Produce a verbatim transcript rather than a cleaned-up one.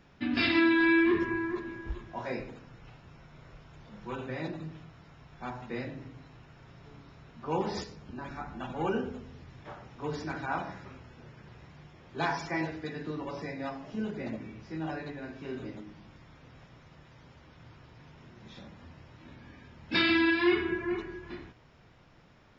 Okay. Full bend, half bend, ghost na, na whole, ghost na half. Last kind of pinaturo ko sa inyo, heel bend. Sino nakarinig ng heel bend?